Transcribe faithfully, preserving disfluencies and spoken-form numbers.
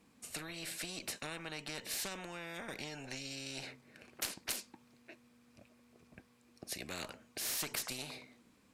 three feet, I'm going to get somewhere in the, let's see, about sixty